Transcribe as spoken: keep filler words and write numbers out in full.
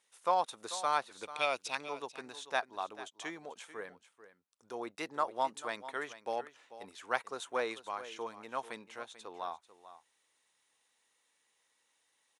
Thought of the sight of the pair tangled up in the step-ladder was too much for him, though he did not want to encourage Bob in his reckless ways by showing enough interest to laugh.